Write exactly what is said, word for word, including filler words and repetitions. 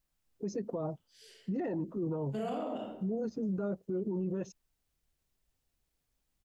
Questo è qua. Vieni, no. Però... Moses Duck University.